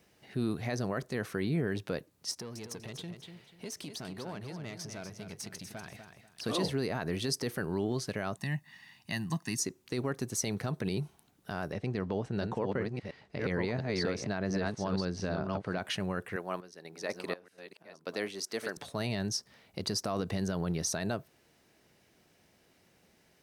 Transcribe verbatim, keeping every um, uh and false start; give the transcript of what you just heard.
who hasn't worked there for years but still gets still a pension, gets a pension. His keeps his on keeps going. His maxes out, I think, at sixty-five. So it's oh. just really odd. There's just different rules that are out there. And look, they they worked at the same company. Uh, I think they were both in the corporate area. area. So it's not as if one was uh, a production worker, one was an executive. Uh, but there's just different plans. It just all depends on when you sign up.